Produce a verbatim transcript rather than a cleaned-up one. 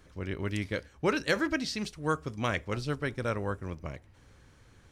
What do you, what do you get? What is, everybody seems to work with Mike. What does everybody get out of working with Mike?